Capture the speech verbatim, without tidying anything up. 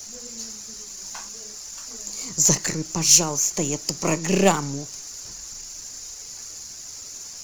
Закрой, пожалуйста, эту программу.